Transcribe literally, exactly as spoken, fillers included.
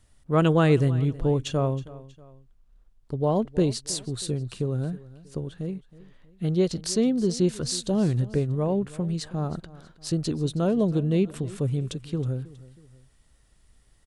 Run away then, you poor child. The wild beasts will soon kill her, thought he, and yet it seemed as if a stone had been rolled from his heart, since it was no longer needful for him to kill her.